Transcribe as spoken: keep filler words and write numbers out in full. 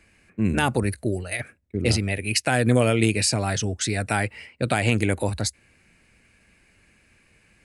mm. naapurit kuulee Kyllä. esimerkiksi. Tai ne voi olla liikesalaisuuksia tai jotain henkilökohtaista.